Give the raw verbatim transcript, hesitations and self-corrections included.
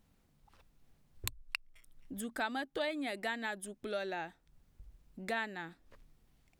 Du ka me tɔe nye Ghana dukplɔla? Ghana.